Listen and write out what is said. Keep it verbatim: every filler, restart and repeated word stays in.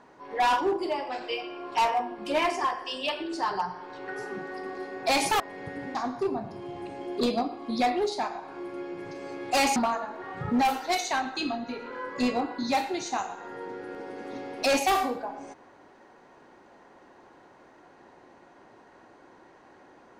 राहु ग्रह मंदिर एवं ग्रह शांति यज्ञशाला। ऐसा शांति मंदिर एवं यज्ञशाला, ऐसा हमारा नवग्रह शांति मंदिर एवं यज्ञशाला ऐसा होगा